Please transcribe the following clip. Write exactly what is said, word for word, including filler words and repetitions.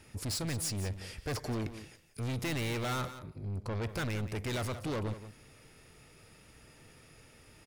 un fisso mensile, per cui riteneva mh, correttamente che la fattura